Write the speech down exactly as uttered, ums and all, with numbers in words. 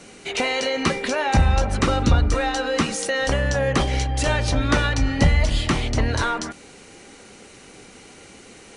Head in the clouds, but my gravity centered. Touch my neck and I'll